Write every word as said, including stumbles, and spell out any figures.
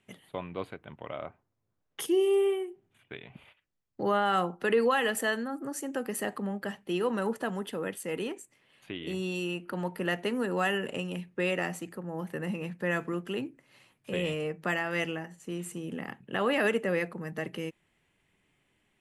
Son doce temporadas. ¿Qué? Sí. Wow, pero igual, o sea, no, no siento que sea como un castigo, me gusta mucho ver series Sí. y como que la tengo igual en espera, así como vos tenés en espera Brooklyn, Sí. eh, para verla, sí, sí, la, la voy a ver y te voy a comentar que...